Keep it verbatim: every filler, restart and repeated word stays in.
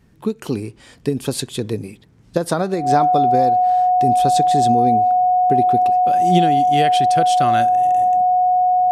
quickly the infrastructure they need. That's another example where the infrastructure is moving pretty quickly. You know, you actually touched on it.